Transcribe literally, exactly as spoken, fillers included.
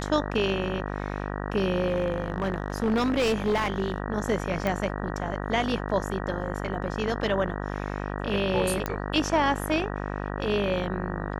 mucho que, que, bueno, su nombre es Lali, no sé si allá se escucha, Lali Espósito es el apellido, pero bueno, eh, ella hace eh,